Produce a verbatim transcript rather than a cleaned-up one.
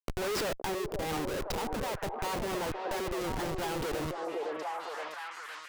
boys are ungrounded. Talk about the problem of them being ungrounded and